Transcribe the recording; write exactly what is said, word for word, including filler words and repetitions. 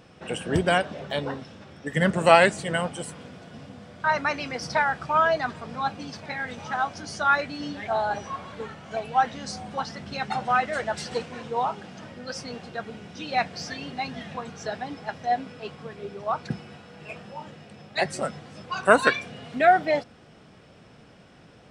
Just read that, and you can improvise, you know, just... Hi, my name is Tara Klein. I'm from Northeast Parent and Child Society, uh, the, the largest foster care provider in upstate New York. You're listening to W G X C ninety point seven F M, Akron, New York. Excellent. Perfect. Nervous.